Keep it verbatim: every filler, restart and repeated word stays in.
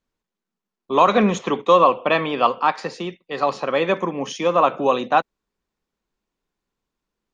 L'òrgan instructor del Premi del Accessit és el Servei de Promoció de la Qualitat.